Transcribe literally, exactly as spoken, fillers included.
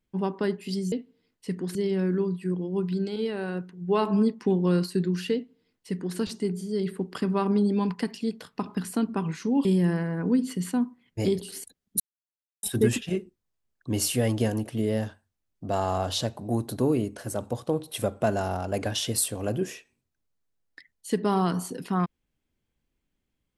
on va pas utiliser. C'est pour utiliser euh, l'eau du robinet euh, pour boire ni pour euh, se doucher. C'est pour ça que je t'ai dit, il faut prévoir minimum quatre litres par personne par jour. Et euh, oui, c'est ça. Et Mais tu sais, se doucher, mais s'il y a une guerre nucléaire, bah, chaque goutte d'eau est très importante. Tu vas pas la, la gâcher sur la douche. c'est pas, c'est- enfin,